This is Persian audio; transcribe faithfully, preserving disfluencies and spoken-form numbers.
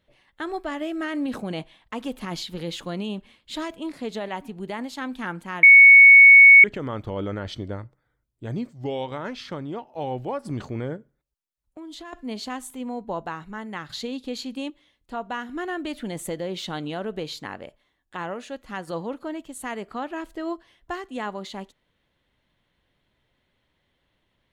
اما برای من میخونه اگه تشویقش کنیم شاید این خجالتی بودنش هم کمتر بشه. که من تا حالا نشنیدم. یعنی واقعا شانیا آواز میخونه؟ اون شب نشستیم و با بهمن نقشه‌ای کشیدیم تا بهمنم بتونه صدای شانیا رو بشنوه. قرار شد تظاهر کنه که سر کار رفته و بعد یواشکی